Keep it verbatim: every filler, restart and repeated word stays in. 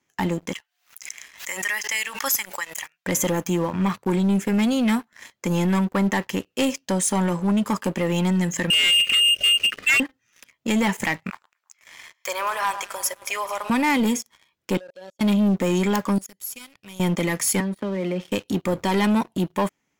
al útero. Dentro de este grupo se encuentran preservativo masculino y femenino, teniendo en cuenta que estos son los únicos que previenen de enfermedades, y el diafragma. Tenemos los anticonceptivos hormonales, que lo que hacen es impedir la concepción mediante la acción sobre el eje hipotálamo hipófisis